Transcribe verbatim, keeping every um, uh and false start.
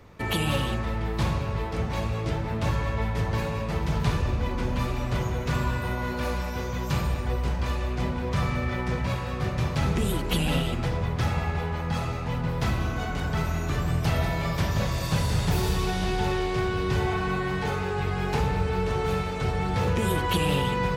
Game. Be game. Be game.